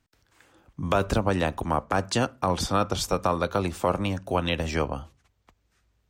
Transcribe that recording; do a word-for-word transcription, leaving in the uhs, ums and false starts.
Va treballar com a patge al Senat estatal de Califòrnia quan era jove.